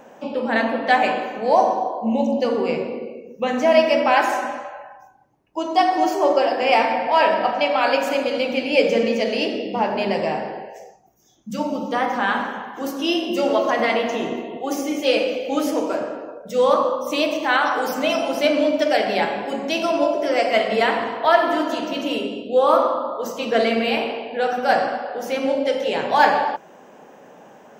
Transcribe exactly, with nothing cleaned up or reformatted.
तुम्हारा कुत्ता है वो मुक्त हुए। बंजारे के पास कुत्ता खुश होकर गया और अपने मालिक से मिलने के लिए जल्दी जल्दी भागने लगा। जो कुत्ता था उसकी जो वफादारी थी उससे खुश होकर जो सेठ था उसने उसे मुक्त कर दिया, कुत्ते को मुक्त कर दिया और जो चिट्ठी थी वो उसके गले में रखकर उसे मुक्त किया और